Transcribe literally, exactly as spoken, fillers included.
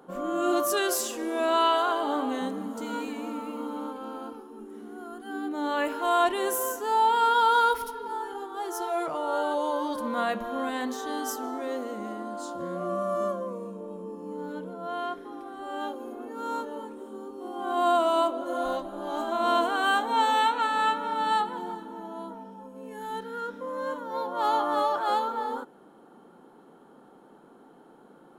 roots are strong and deep. My heart is soft, my eyes are old, my branches rich and